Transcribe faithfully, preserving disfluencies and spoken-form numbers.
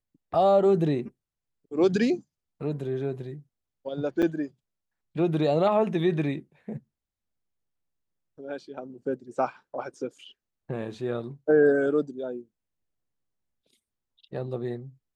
اه رودري. رودري رودري رودري ولا بيدري؟ رودري، انا راح قلت بيدري. ماشي يا عم، بيدري صح. واحد صفر. ماشي يلا. إيه رودري، ايوه. يلا بينا.